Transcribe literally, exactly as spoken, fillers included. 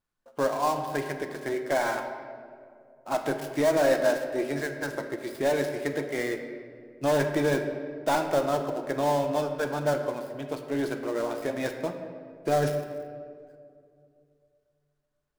prompts, hay gente que se dedica a testear a las inteligencias artificiales y gente que no les pide tanto, ¿no? Como que no, no demanda conocimientos previos de programación y esto. Entonces,